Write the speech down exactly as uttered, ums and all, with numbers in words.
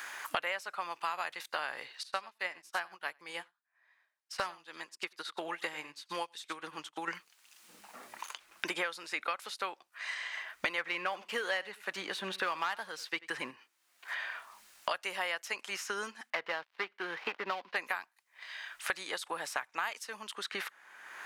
Og da jeg så kommer på arbejde efter øh, sommerferien, så er hun der ikke mere. Så har hun simpelthen skiftet skole, der hendes mor besluttede, hun skulle. Det kan jeg jo sådan set godt forstå. Men jeg blev enormt ked af det, fordi jeg synes, det var mig, der havde svigtet hende. Og det har jeg tænkt lige siden, at jeg svigtede helt enormt dengang. Fordi jeg skulle have sagt nej til, at hun skulle skifte.